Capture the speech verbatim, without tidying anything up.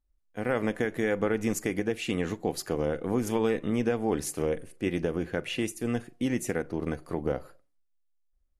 равно как и о Бородинской годовщине Жуковского, вызвало недовольство в передовых общественных и литературных кругах.